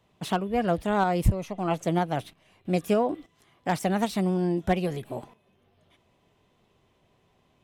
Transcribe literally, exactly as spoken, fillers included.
las alubias, la otra hizo eso con las tenazas. Metió las tenazas en un periódico.